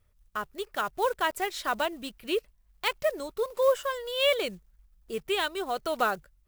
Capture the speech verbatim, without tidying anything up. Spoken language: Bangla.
আপনি কাপড় কাচার সাবান বিক্রির একটা নতুন কৌশল নিয়ে এলেন, এতে আমি হতবাক!